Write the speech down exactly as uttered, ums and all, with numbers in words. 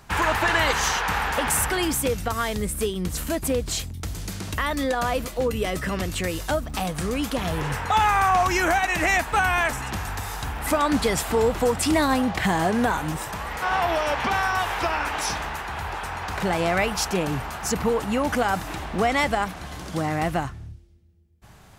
for a finish. Exclusive behind-the-scenes footage and live audio commentary of every game. Oh, you heard it here first! From just four forty-nine per month. How about that? Player H D. Support your club whenever, wherever.